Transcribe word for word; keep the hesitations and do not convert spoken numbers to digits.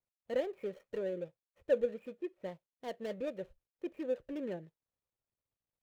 Раньше строили, чтобы защититься от набегов кочевых племен.